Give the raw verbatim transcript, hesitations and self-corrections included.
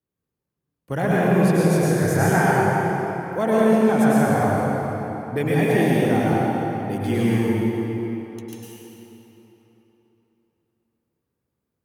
Fura da nono sai saka kasala? Ƙwarai ina sakawa. Da me ake yin fura? Da gero.